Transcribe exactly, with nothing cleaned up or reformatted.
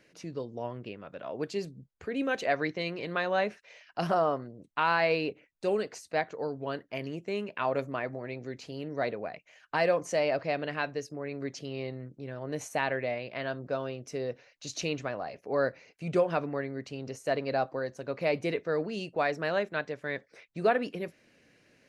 to the long game of it all, which is pretty much everything in my life. Um, I don't expect or want anything out of my morning routine right away. I don't say, okay, I'm going to have this morning routine, you know, on this Saturday, and I'm going to just change my life. Or if you don't have a morning routine, just setting it up where it's like, okay, I did it for a week. Why is my life not different? You got to be in it